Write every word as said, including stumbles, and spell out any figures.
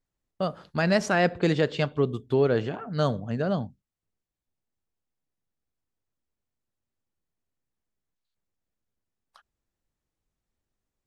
Ah, mas nessa época ele já tinha produtora já? Não, ainda não.